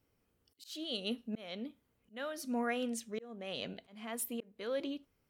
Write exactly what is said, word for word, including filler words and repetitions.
She, Min, knows Moraine's real name and has the ability